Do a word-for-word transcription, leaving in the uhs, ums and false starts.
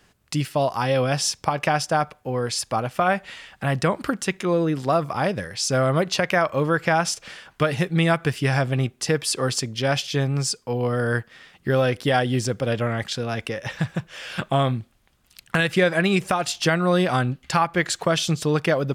default iOS podcast app or Spotify, and I don't particularly love either. So I might check out Overcast, but hit me up if you have any tips or suggestions, or you're like, yeah, I use it, but I don't actually like it. um, and if you have any thoughts generally on topics, questions to look at with the